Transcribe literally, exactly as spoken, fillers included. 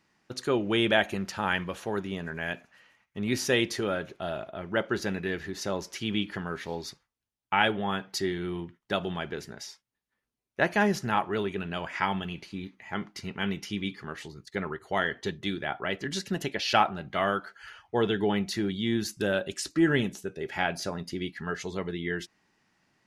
let's go way back in time before the internet, and you say to a, a, a representative who sells T V commercials, I want to double my business. That guy is not really going to know how many t- how, t- how many T V commercials it's going to require to do that, right? They're just going to take a shot in the dark, or they're going to use the experience that they've had selling T V commercials over the years.